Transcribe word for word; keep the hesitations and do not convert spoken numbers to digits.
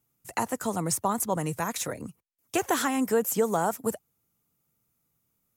ethical and responsible manufacturing. Get the high-end goods you'll love with